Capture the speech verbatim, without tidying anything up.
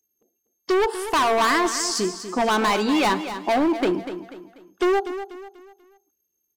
Tu falaste com a Maria ontem? Tu